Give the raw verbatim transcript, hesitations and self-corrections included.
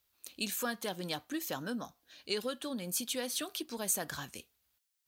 Il faut intervenir plus fermement et retourner une situation qui pourrait s'aggraver.